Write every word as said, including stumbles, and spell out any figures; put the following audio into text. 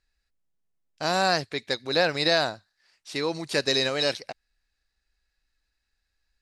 Ah, espectacular, mirá. Llegó mucha telenovela.